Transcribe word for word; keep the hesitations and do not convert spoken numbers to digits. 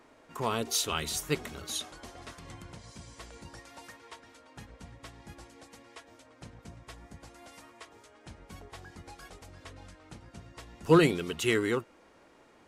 Required slice thickness. Pulling the material